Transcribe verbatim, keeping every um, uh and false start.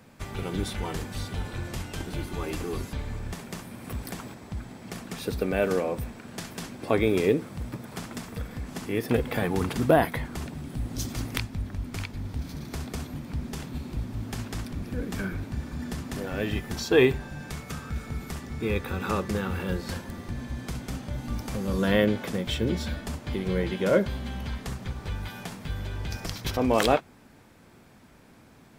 But on this one, it's, uh, this is the way you do it. It's just a matter of plugging in the Ethernet cable into the back. There we go. Now, as you can see, the AirCut hub now has all the LAN connections getting ready to go. On my lap